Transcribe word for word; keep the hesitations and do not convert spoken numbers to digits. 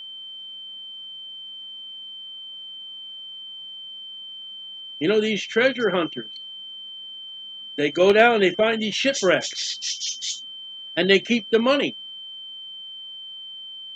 You know, these treasure hunters, they go down and they find these shipwrecks, and they keep the money.